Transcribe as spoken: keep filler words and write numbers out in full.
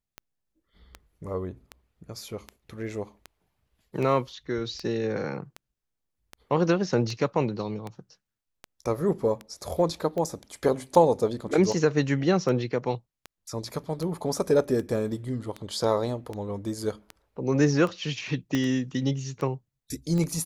Bah oui, bien sûr, tous les jours. Non, parce que c'est... euh, En vrai de vrai, c'est handicapant de dormir, en fait. T'as vu ou pas? C'est trop handicapant, ça. Tu perds du temps dans ta vie quand tu Même si dors. ça fait du bien, c'est handicapant. C'est handicapant de ouf. Comment ça, t'es là, t'es t'es un légume, genre, quand tu sers à rien pendant des heures. Pendant des heures, tu, tu t'es t'es inexistant. T'es inexistant.